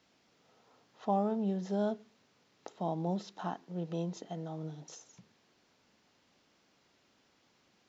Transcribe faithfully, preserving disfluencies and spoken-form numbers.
forum users for most part remains anonymous